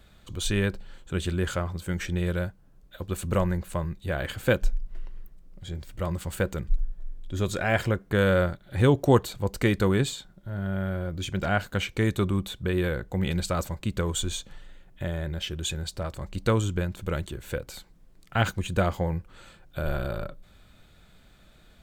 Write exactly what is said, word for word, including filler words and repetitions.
gebaseerd, zodat je lichaam gaat functioneren op de verbranding van je eigen vet. Dus in het verbranden van vetten. Dus dat is eigenlijk uh, heel kort wat keto is. Uh, dus je bent eigenlijk, als je keto doet, ben je, kom je in een staat van ketosis. En als je dus in een staat van ketosis bent, verbrand je vet. Eigenlijk moet je daar gewoon uh,